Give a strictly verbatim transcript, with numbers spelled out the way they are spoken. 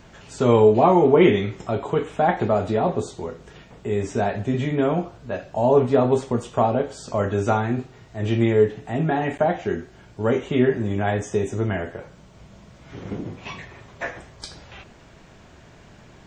So while we're waiting, a quick fact about Diablo Sport is that did you know that all of Diablo Sport's products are designed, engineered, and manufactured right here in the United States of America?